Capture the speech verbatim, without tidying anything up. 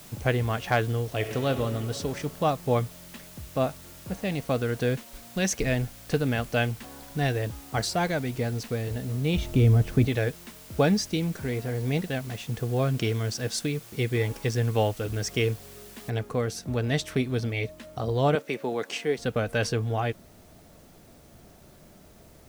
and pretty much has no life to live on on the social platform. But with any further ado, let's get into the meltdown. Now then, our saga begins when Niche Gamer tweeted out, "One Steam creator has made it their mission to warn gamers if Sweet Baby Incorporated is involved in this game." And of course, when this tweet was made, a lot of people were curious about this and why.